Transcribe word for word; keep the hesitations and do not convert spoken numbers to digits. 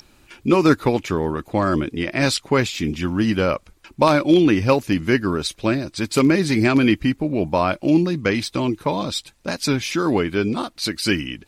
Know their cultural requirement. You ask questions. You read up. Buy only healthy, vigorous plants. It's amazing how many people will buy only based on cost. That's a sure way to not succeed.